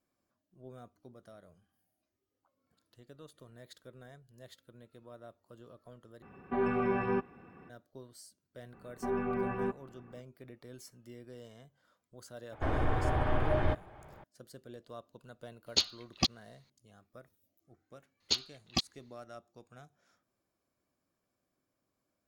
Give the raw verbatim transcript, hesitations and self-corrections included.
वो मैं आपको बता रहा हूँ। ठीक है दोस्तों, नेक्स्ट करना है। नेक्स्ट करने के बाद आपका जो अकाउंट वेरी आपको पैन कार्ड सबमिट करना है और जो बैंक के डिटेल्स दिए गए हैं वो सारे आपको सबमिट करना है। सबसे पहले तो आपको अपना पैन कार्ड अपलोड करना है यहाँ पर ऊपर। ठीक है, उसके बाद आपको अपना